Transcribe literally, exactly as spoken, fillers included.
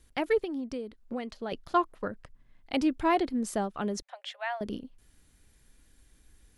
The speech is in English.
Everything he did went like clockwork, and he prided himself on his punctuality.